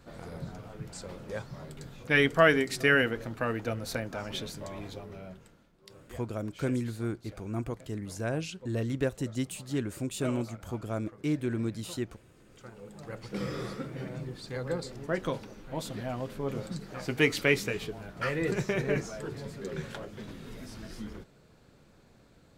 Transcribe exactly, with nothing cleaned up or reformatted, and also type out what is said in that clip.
Um, so yeah. Yeah, probably the exterior of it can probably done the same damage system we use on the. Programme comme il veut et pour n'importe quel usage, la liberté d'étudier le fonctionnement du programme et de le modifier pour. See how it goes. Very cool. Awesome. Yeah, I look forward to it. It's a big space station. It is. It is.